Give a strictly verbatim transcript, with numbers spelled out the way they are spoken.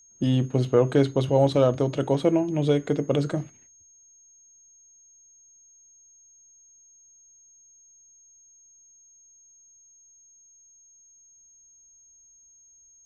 Y pues espero que después podamos hablar de otra cosa, ¿no? No sé qué te parezca.